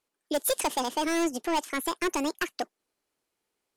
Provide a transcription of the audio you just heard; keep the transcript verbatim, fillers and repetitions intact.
Le titre fait référence du poète français Antonin Artaud.